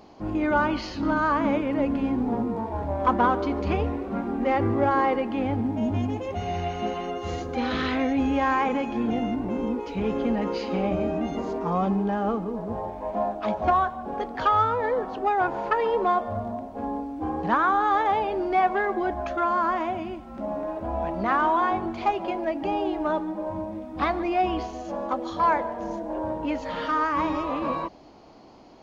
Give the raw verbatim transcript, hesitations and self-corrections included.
Here I slide again, about to take that ride again, starry-eyed again, taking a chance on love. I thought that cards were a frame-up that I never would try, but now I'm taking the game up, and the ace of hearts is high.